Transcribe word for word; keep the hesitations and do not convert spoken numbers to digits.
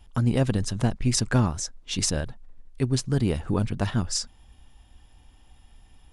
"On the evidence of that piece of gauze," she said. "It was Lydia who entered the house."